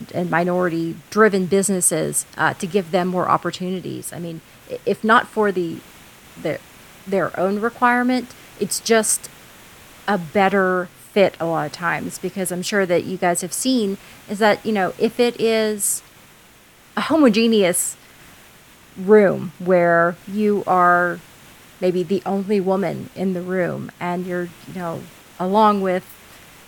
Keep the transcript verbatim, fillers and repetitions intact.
and minority-driven businesses uh, to give them more opportunities. I mean, if not for the, the their own requirement, it's just a better fit a lot of times, because I'm sure that you guys have seen is that, you know, if it is a homogeneous room where you are maybe the only woman in the room and you're, you know, along with